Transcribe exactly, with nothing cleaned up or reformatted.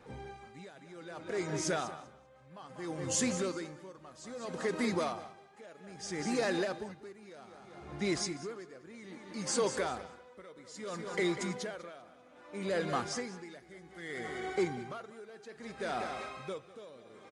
Diario La Prensa. Más de un siglo de información objetiva. Carnicería La Pulpería. diecinueve de abril y Soca. Provisión El Chicharra. El almacén de la gente en Barrio La Chacrita. Doctor